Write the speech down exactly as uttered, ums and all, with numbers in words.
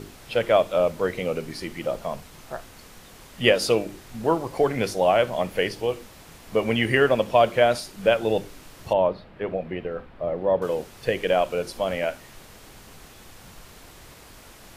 check out uh, breaking O W C P dot com. Correct. Yeah, so we're recording this live on Facebook, but when you hear it on the podcast, that little pause, it won't be there. Uh, Robert will take it out, but it's funny. I,